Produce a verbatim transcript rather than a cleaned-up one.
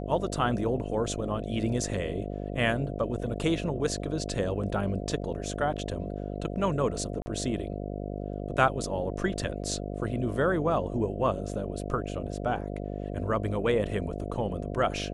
All the time the old horse went on eating his hay, and, but with an occasional whisk of his tail when Diamond tickled or scratched him, took no notice of the proceeding. But that was all a pretense, for he knew very well who it was that was perched on his back, and rubbing away at him with the comb and the brush,